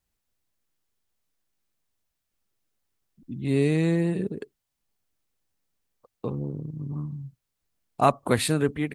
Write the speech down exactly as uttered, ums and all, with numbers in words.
ये अ, आप question repeat